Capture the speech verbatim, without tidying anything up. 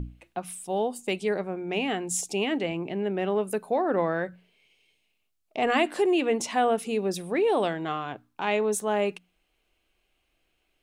a full figure of a man standing in the middle of the corridor. And I couldn't even tell if he was real or not. I was like,